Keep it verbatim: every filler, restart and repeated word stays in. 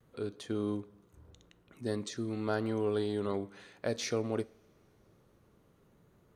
uh, to than to manually, you know, add shell modifiers.